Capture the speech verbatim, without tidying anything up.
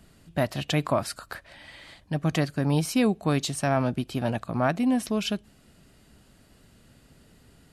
Petra Čajkovskog. Na početku emisije u kojoj će sa vama biti Ivana Komadina slušati